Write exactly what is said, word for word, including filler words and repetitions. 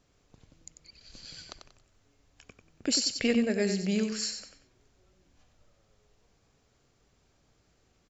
постепенно разбился